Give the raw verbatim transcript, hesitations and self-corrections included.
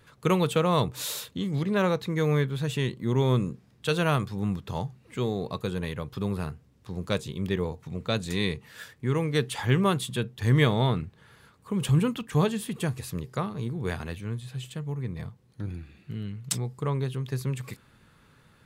그런 것처럼 이 우리나라 같은 경우에도 사실 이런 짜잘한 부분부터 좀 아까 전에 이런 부동산 부분까지 임대료 부분까지 이런 게 잘만 진짜 되면 그럼 점점 또 좋아질 수 있지 않겠습니까? 이거 왜 안 해주는지 사실 잘 모르겠네요. 음, 음, 뭐 그런 게 좀 됐으면 좋겠.